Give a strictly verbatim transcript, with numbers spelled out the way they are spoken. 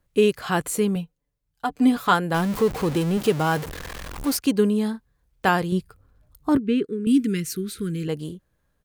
एक हादसे में अपने खानदान को खो देने के बाद उसकी दुनिया तारीक और बेउम्मीद महसूस होने लगी।